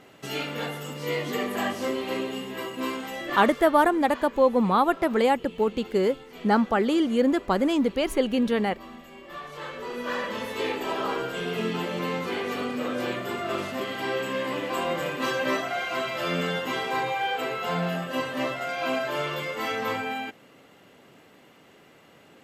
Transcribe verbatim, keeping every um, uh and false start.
அடுத்த வாரம் நடக்கப் போகும் மாவட்ட விளையாட்டுப் போட்டிக்கு நம் பள்ளியில் இருந்து பதினைந்து பேர் செல்கின்றனர்.